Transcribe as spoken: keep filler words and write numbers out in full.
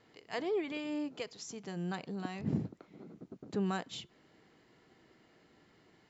I didn't really get to see the nightlife too much